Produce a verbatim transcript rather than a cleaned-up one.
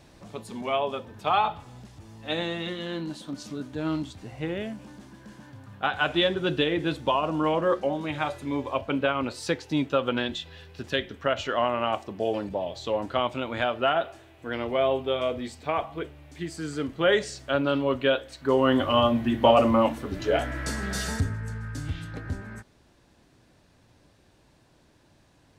Put some weld at the top, and this one slid down just a hair. At the end of the day, this bottom rotor only has to move up and down a sixteenth of an inch to take the pressure on and off the bowling ball. So I'm confident we have that. We're gonna weld uh, these top pieces in place, and then we'll get going on the bottom mount for the jet.